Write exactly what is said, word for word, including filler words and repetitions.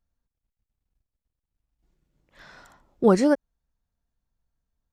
我这个